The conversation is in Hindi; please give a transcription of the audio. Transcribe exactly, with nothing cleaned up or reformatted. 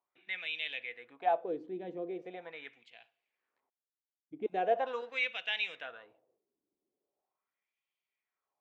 कितने महीने लगे थे, क्योंकि आपको हिस्ट्री का शौक है इसलिए मैंने ये पूछा, क्योंकि ज़्यादातर लोगों को ये पता नहीं होता भाई।